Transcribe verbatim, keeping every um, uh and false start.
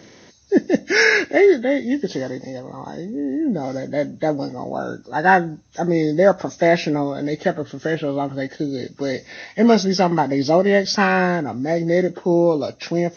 they, they, you can tell they didn't like, you know that, that, that wasn't gonna work. Like I, I mean, they're professional and they kept it professional as long as they could, but it must be something about their zodiac sign, a magnetic pull, a twin